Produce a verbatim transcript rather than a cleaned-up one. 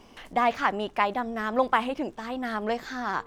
ได้ค่ะมีไกด์ดำน้ำลงไปให้ถึงใต้น้ำเลยค่ะ